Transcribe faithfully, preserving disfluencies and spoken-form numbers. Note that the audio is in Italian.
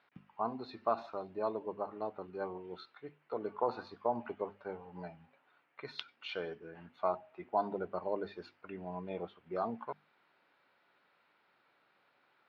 Quando si passa dal dialogo parlato al dialogo scritto, le cose si complicano ulteriormente. Che succede, infatti, quando le parole si esprimono nero su bianco?